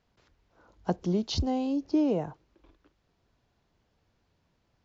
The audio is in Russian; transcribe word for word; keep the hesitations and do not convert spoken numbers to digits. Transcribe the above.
Отличная идея!